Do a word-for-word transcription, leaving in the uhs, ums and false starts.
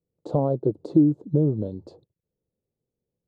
type of tooth movement.